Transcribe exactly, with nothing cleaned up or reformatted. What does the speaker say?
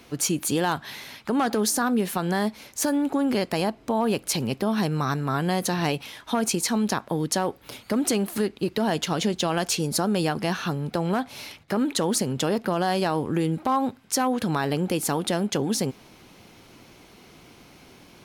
撤止啦。咁啊到三月份呢，新冠嘅第一波疫情亦都係慢慢咧就係開始侵襲澳洲。咁政府亦都係採取咗啦前所未有嘅行動啦。咁組成咗一個咧由聯邦、州同埋領地首長組成。